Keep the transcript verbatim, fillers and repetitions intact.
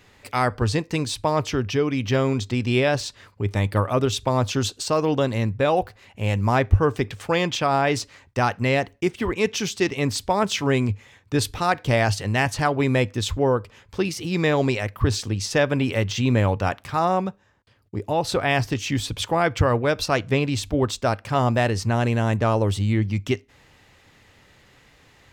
Our presenting sponsor, Jody Jones D D S. We thank our other sponsors, Sutherland and Belk and my perfect franchise dot net. If you're interested in sponsoring this podcast, and that's how we make this work, please email me at chris lee seventy at gmail dot com. We also ask that you subscribe to our website, vandy sports dot com. That is ninety-nine dollars a year. You get